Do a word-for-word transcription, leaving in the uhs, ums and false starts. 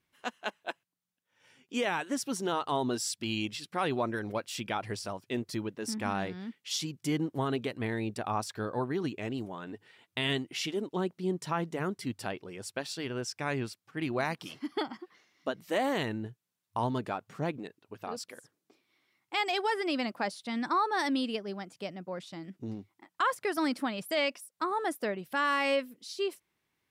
Yeah, this was not Alma's speed. She's probably wondering what she got herself into with this mm-hmm. guy. She didn't want to get married to Oscar or really anyone. And she didn't like being tied down too tightly, especially to this guy who's pretty wacky. But then Alma got pregnant with Oscar. Oops. And it wasn't even a question. Alma immediately went to get an abortion. Mm. Oscar's only twenty-six. Alma's thirty-five. She